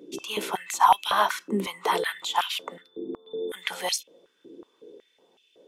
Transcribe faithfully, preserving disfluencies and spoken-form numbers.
ich dir von zauberhaften Winterlandschaften und du wirst